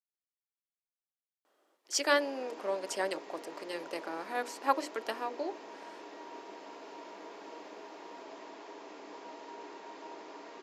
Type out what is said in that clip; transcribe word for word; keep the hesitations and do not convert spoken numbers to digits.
시간 그런 게 제한이 없거든. 그냥 내가 할, 하고 싶을 때 하고